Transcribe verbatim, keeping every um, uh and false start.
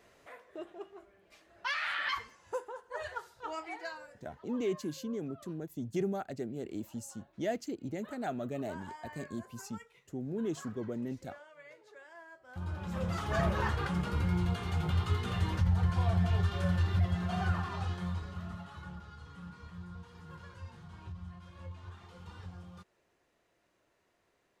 Inda ya ce shi ne mutum mafi girma a jam'iyyar A P C. Ya ce idan kana magana ne akan A P C, to mu ne shugabanninta.